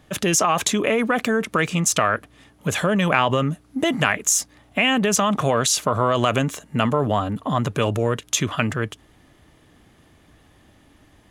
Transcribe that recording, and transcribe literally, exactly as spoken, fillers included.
Swift is off to a record-breaking start with her new album, Midnights, and is on course for her eleventh number one on the Billboard two hundred.